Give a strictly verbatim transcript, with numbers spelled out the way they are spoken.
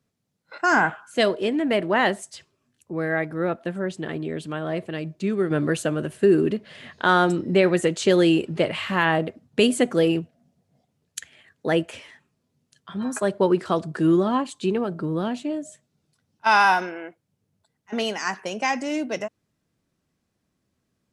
Huh. So in the Midwest, where I grew up the first nine years of my life, and I do remember some of the food, um, there was a chili that had basically like almost like what we called goulash. Do you know what goulash is? Um, I mean, I think I do, but